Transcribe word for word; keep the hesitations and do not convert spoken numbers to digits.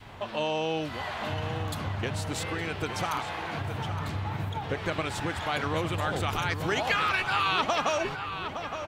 Uh-oh. Uh-oh. Gets the screen at the top. Picked up on a switch by DeRozan. Arcs a high three. Got it! Oh!